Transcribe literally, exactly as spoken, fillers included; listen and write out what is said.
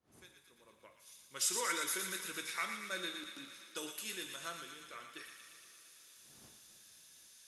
ألفين متر مربع. مشروع ال ألفين متر بتحمل توكيل المهام اللي انت عم تحكي.